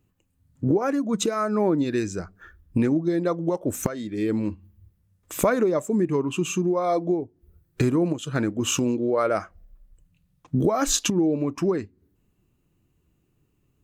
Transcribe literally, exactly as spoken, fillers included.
gwali gukyanoonyereza ne gugenda gugwa ku fayiro emu. Fayiro yafumita olususu lwagwo era omusota ne gusunguwala. Gwasitula omutwe